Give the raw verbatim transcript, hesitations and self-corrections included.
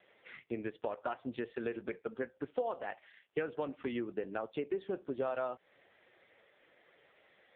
in this podcast in just a little bit. But before that, here's one for you then. Now, Cheteshwar Pujara